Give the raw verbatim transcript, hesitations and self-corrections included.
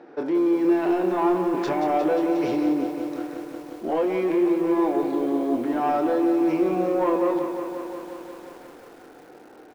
الذين أنعمت عليهم غير المغضوب عليهم ولا